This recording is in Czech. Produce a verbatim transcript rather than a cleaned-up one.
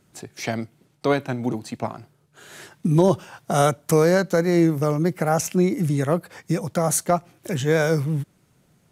všem. To je ten budoucí plán. No, to je tady velmi krásný výrok. Je otázka, že